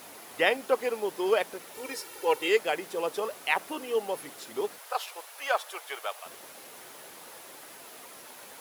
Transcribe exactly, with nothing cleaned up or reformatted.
গ্যাংটকের মতো একটা টুরিস্ট স্পটে গাড়ি চলাচল এত নিয়ম মাফিক ছিল তা সত্যি আশ্চর্যের ব্যাপার।